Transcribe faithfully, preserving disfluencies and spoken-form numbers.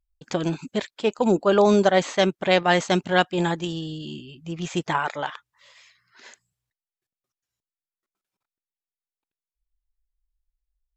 perché comunque Londra è sempre, vale sempre la pena di, di visitarla.